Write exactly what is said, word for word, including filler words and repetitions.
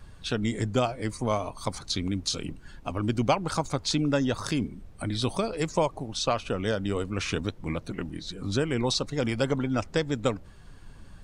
שאני אדע איפה החפצים נמצאים. אבל מדובר בחפצים נייחים. אני זוכר איפה הקורסה שעליה אני אוהב לשבת מול הטלוויזיה. זה ללא ספק, אני יודע גם לנתב את דרכו.